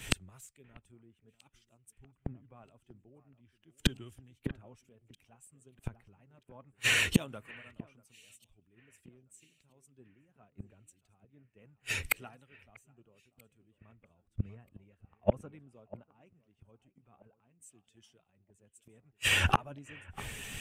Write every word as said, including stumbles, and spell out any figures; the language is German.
Maske natürlich mit Abstandspunkten überall auf dem Boden. Die Stifte dürfen nicht getauscht werden. Die Klassen sind verkleinert worden. Ja, und da kommen wir dann auch schon zum ersten Problem. Es fehlen zehntausende Lehrer in ganz Italien, denn kleinere Klassen bedeutet natürlich, man braucht mehr Lehrer. Außerdem sollten eigentlich heute überall Einzeltische eingesetzt werden, aber die sind